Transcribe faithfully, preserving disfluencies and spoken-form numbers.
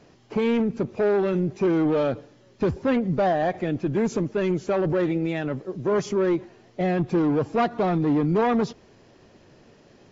came to Poland to, uh, to think back and to do some things celebrating the anniversary and to reflect on the enormous